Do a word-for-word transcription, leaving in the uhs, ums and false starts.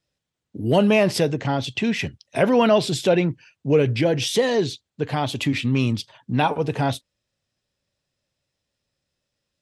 One man said the Constitution. Everyone else is studying what a judge says the Constitution means, not what the Constitution